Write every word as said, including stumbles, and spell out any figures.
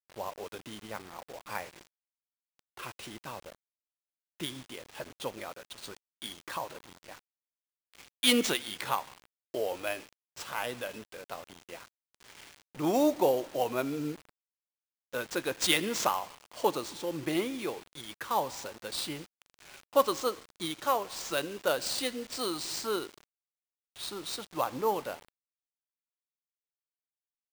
哇，我的力量啊，我爱你。他提到的第一点很重要的就是倚靠的力量，因着倚靠，我们才能得到力量。如果我们的这个减少，或者是说没有倚靠神的心，或者是倚靠神的心智是是是软弱的，